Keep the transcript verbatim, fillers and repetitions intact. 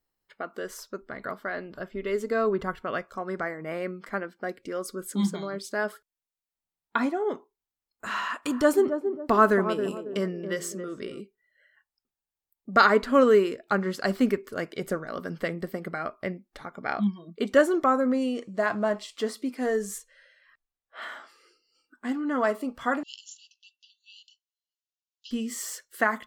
about this with my girlfriend a few days ago. We talked about like Call Me By Your Name, kind of like deals with some mm-hmm. similar stuff. I don't it doesn't, it doesn't bother, bother me in, in this movie. movie. But I totally understand. I think it's like it's a relevant thing to think about and talk about. Mm-hmm. It doesn't bother me that much just because I don't know. I think part of piece fact